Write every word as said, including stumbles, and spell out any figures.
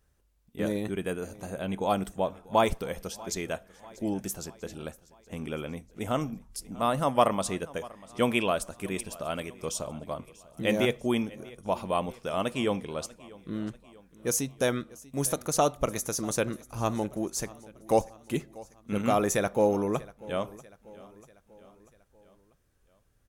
Ja niin. yritetään tehdä niin kuin ainut vaihtoehto sitten siitä kultista sitten sille henkilölle. Niin ihan, mä oon ihan varma siitä, että jonkinlaista kiristystä ainakin tuossa on mukana. En ja. tiedä kuin vahvaa, mutta ainakin jonkinlaista. Mm. Ja sitten, muistatko South Parkista semmoisen hahmon kuin se kokki, mm-hmm. joka oli siellä koululla? Joo.